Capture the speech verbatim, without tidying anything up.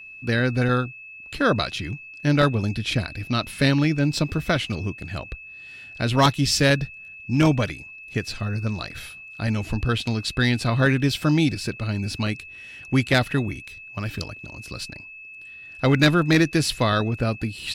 there that are care about you and are willing to chat. If not family, then some professional who can help. As Rocky said, nobody hits harder than life. I know from personal experience how hard it is for me to sit behind this mic week after week when I feel like no one's listening. I would never have made it this far without the